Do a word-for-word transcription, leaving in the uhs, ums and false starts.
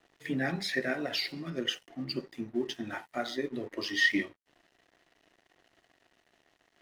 final serà la suma dels punts obtinguts en la fase d'oposició.